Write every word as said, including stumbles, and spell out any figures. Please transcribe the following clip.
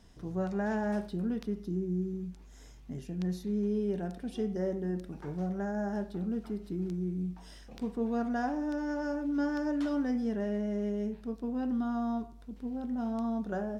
pouvoir la tu le tutu. Mais je me suis rapproché d'elle pour pouvoir la tu le tutu. Pour pouvoir la mal on la lirait, pour pouvoir m'en, pour pouvoir l'embrasser.